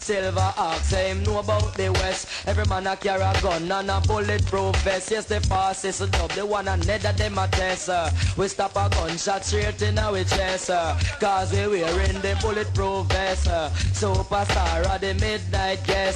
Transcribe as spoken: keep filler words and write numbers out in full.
Silver axe, say him know about the West. Every man a carry a gun and a bulletproof vest. Yes, the fastest dub, the one and nether them a test. Uh. We stop a gunshot straight in our chest. Uh. Cause we wearing the bulletproof vest. Uh. Superstar of the midnight guest.